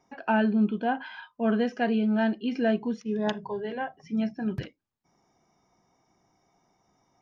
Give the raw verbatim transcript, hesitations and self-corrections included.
ahalduntuta ordezkariengan isla ikusi beharko dela sinesten dute.